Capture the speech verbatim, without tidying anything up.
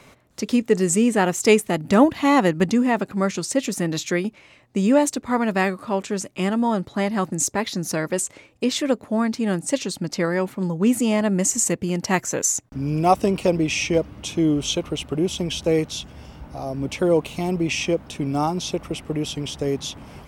To keep the disease out of states that don't have it but do have a commercial citrus industry, the U S Department of Agriculture's Animal and Plant Health Inspection Service issued a quarantine on citrus material from Louisiana, Mississippi, and Texas. Nothing can be shipped to citrus-producing states. Uh, material can be shipped to non-citrus producing states.